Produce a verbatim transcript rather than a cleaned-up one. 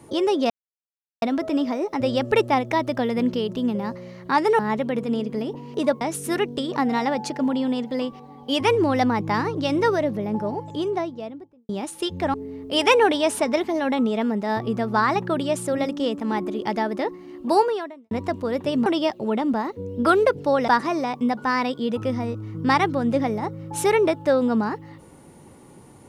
இந்த எறும்பு திணிகள் அதை எப்படி தற்காத்து கொள்ளுதுன்னு கேட்டிங்கன்னா அதனை மாறுபடுது நேர்களே. இதை சுருட்டி அதனால் வச்சுக்க முடியும் நேர்களே. இதன் மூலமாக தான் எந்த ஒரு விலங்கும் இந்த எறும்பு திணியை சீக்கிரம் இதனுடைய செதில்களோட நிறம் வந்து இதை வாழக்கூடிய சூழலுக்கு ஏற்ற மாதிரி, அதாவது பூமியோட நிறத்தை பொறுத்தே என்னுடைய உடம்ப குண்டு போல பகல்ல இந்த பாறை இடுக்குகள் மரபொந்துகளில் சுருண்டு தூங்குமா.